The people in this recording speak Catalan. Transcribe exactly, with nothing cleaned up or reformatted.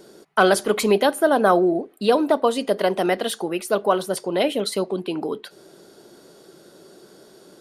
En les proximitats de la nau u hi ha un depòsit de trenta metres cúbics del qual es desconeix el seu contingut.